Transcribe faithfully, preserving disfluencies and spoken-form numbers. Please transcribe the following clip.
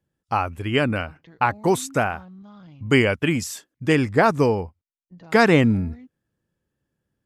Adriana Acosta, Beatriz Delgado, Karen